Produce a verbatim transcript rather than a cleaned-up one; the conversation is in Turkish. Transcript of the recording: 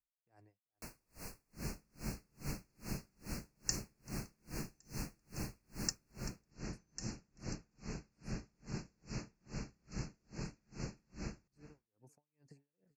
Yani bu fon yöneticileri